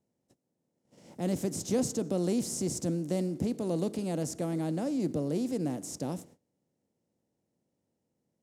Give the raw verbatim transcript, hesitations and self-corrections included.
And if it's just a belief system, then people are looking at us going, I know you believe in that stuff,